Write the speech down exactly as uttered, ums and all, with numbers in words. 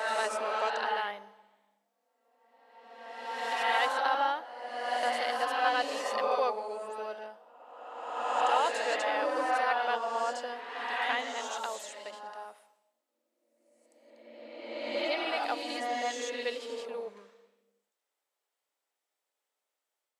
weiß nur Gott allein. Ich weiß aber, dass er in das Paradies emporgehoben wurde. Dort hörte er unsagbare Worte, die kein Mensch aussprechen darf. Im Hinblick auf diesen Menschen will ich mich loben.